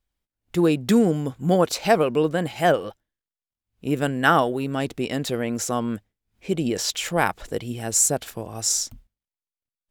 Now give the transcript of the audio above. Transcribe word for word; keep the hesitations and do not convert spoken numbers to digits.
to a doom more terrible than hell. Even now we might be entering some hideous trap that he has set for us."